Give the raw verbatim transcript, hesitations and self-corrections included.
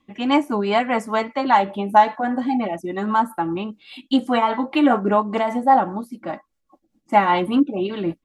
tiene su vida resuelta y la de quién sabe cuántas generaciones más también. Y fue algo que logró gracias a la música. O sea, es increíble.